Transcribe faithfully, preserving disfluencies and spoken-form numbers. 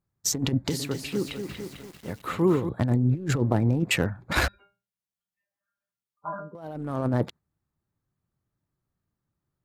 into disrepute. They're cruel and unusual by nature. I'm glad I'm not on that